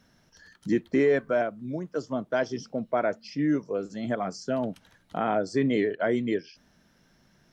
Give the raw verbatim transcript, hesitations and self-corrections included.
de ter uh, muitas vantagens comparativas em relação às ener- à energia.